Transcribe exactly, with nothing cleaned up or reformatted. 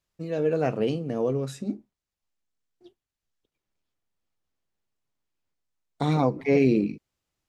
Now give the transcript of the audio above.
Ir a ver a la reina o algo así. Ah, ok.